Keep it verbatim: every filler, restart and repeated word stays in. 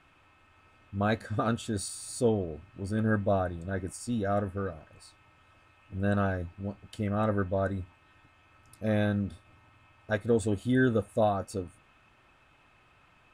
My conscious soul was in her body, and I could see out of her eyes. And then I came out of her body, and I could also hear the thoughts of